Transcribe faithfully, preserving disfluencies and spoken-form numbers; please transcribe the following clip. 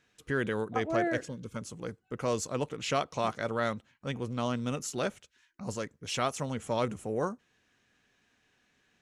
period, they were they played were... excellent defensively, because I looked at the shot clock at around, I think it was nine minutes left. I was like, the shots are only five to four.